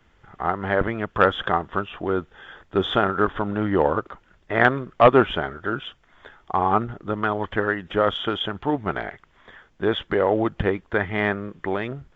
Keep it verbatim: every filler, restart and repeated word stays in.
I'm having a press conference with the senator from New York and other senators on the Military Justice Improvement Act. This bill would take the handling